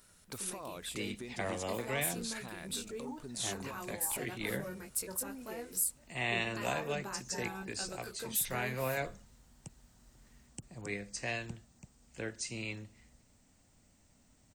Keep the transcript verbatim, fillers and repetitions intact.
The Fudge gave into his aunt's hand an open and the vector here. And I like to take this obtuse triangle out. And we have ten, thirteen,